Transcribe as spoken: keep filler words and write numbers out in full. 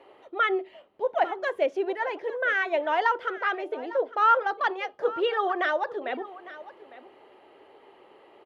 มันผู้ป่วยเขาเกิดเสียชีวิตอะไรขึ้นมาอย่างน้อยเราทำตามในสิ่งที่ถูกต้องแล้วตอนนี้คือพี่รู้นะว่าถึงแม้